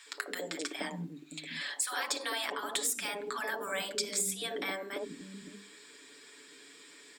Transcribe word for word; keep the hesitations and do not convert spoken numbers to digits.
gebündelt werden. So hat die neue Autoscan Collaborative C M M